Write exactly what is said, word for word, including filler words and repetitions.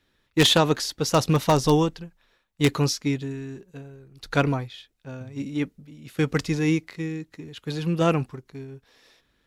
e achava que se passasse uma fase ou outra ia conseguir uh, tocar mais. Uh, e, e foi a partir daí que, que as coisas mudaram, porque